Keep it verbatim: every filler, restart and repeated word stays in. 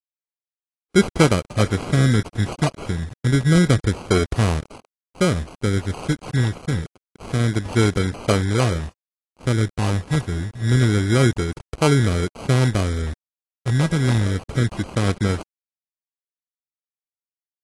This setup has a standard construction and is made up of four parts. First, there is a frictional sink, standard Zerbo stone layer, followed by a heavy, mineral loaded, polymeric sound barrier. Another layer of twenty-five mesh